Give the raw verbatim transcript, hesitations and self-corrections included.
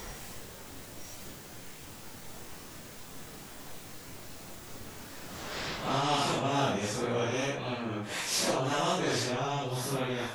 ああ、まあね、それはね、うん、しかも生でしな、オーストラリア。